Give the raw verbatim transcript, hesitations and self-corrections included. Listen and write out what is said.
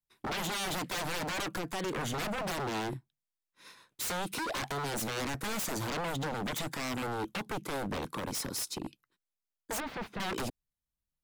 Možno, že toho do roka tady už nebudeme. Psíky a iné zvieratá sa zhromaždili v očakávaní opitej veľkorysosti. Zo sestrou ich